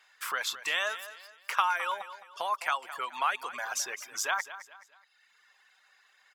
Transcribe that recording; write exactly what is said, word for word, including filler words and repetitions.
Fresh Dev, Kyle, Paul Calicote, Michael Masick, Zach